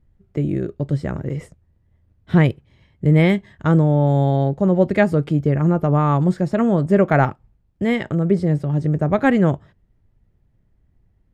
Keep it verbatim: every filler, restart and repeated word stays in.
っていうお年玉です。はい。でね、あのー、このポッドキャストを聞いているあなたは、もしかしたらもうゼロからね、あのビジネスを始めたばかりの